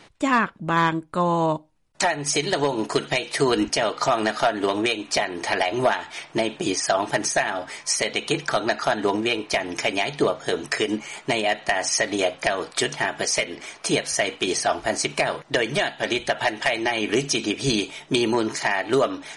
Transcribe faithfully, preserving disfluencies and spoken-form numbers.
จากบางกอกท่านศิลวงศ์ขุดไพฑูรย์เจ้าของนครหลวงเวียงจันทร์แถลงว่าในปีสองพันยี่สิบเศรษฐกิจของนครหลวงเวียงจันทร์ขยายตัวเพิ่มขึ้นในอัตราเฉลี่ย เก้าจุดห้าเปอร์เซ็นต์ เทียบใส่ปีสองพันสิบเก้าโดยยอดผลิตภัณฑ์ภายในหรือ จี ดี พี มีมูลค่ารวม